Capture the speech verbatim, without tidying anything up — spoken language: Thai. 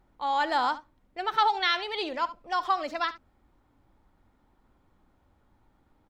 อ๋อเหรอแล้วมาเข้าห้องน้ำนี่ไม่ได้อยู่นอกนอกห้องเลยใช่ปะ